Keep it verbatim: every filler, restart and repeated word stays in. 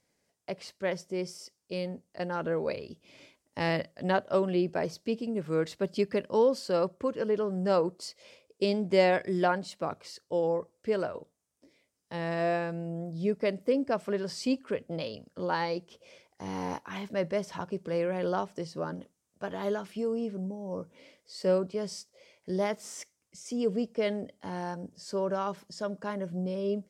express this in another way. Uh, not only by speaking the words, but you can also put a little note in their lunchbox or pillow. Um, you can think of a little secret name, like uh, I have my best hockey player, I love this one, but I love you even more. So just let's see if we can um, sort of some kind of name